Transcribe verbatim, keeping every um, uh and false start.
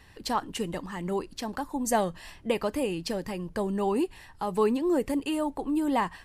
chọn Chuyển động Hà Nội trong các khung giờ để có thể trở thành cầu nối với những người thân yêu cũng như là